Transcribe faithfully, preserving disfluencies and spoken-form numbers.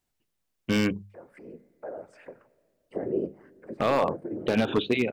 امم. كان في بالانس حلو يعني. كان في اه، تنافسيه.